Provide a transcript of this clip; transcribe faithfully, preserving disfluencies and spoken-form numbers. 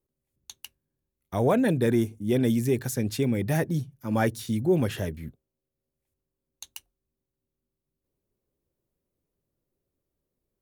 A wannan dare yanayi zai kasance mai daɗi a maki goma sha biyu.